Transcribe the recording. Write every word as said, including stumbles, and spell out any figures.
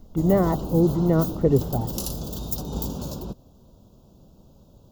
Do not, oh, do not criticize.